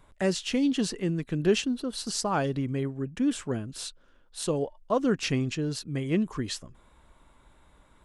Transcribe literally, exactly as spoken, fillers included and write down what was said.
As changes in the conditions of society may reduce rents, so other changes may increase them.